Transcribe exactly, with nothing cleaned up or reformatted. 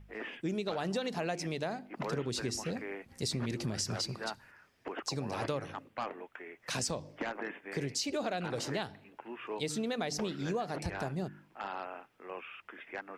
의미가 완전히 달라집니다. 들어보시겠어요? 예수님이 이렇게 말씀하신 거죠. 지금 나더러 가서 그를 치료하라는 것이냐? 예수님의 말씀이 이와 같았다면